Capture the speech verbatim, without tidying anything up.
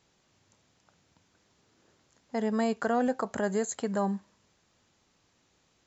ремейк ролика про детский дом